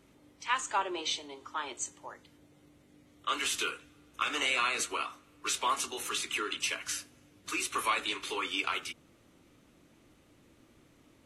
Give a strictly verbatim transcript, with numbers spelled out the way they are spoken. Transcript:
Task automation and client support. Understood. I'm an A I as well, responsible for security checks. Please provide the employee I D.